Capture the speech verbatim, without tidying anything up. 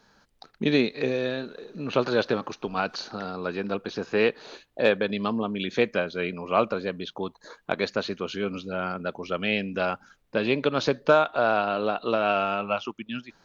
Miri, eh, nosaltres ja estem acostumats, eh, la gent del P S C eh, venim amb la milifeta, és a dir, nosaltres ja hem viscut aquestes situacions d'acusament, de, de, de gent que no accepta eh, la, la, les opinions diferents